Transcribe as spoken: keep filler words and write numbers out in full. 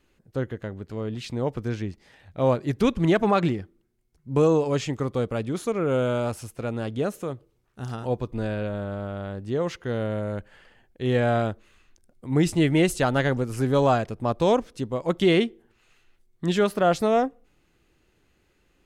Только как бы твой личный опыт и жизнь. Вот. И тут мне помогли. Был очень крутой продюсер э, со стороны агентства, ага. опытная э, девушка, и э, мы с ней вместе, она как бы завела этот мотор, типа, окей, ничего страшного,